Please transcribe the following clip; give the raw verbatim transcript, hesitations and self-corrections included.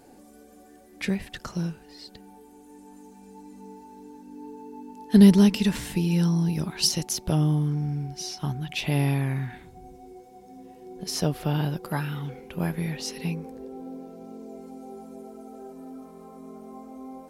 drift closed. And I'd like you to feel your sits bones on the chair, the sofa, the ground, wherever you're sitting.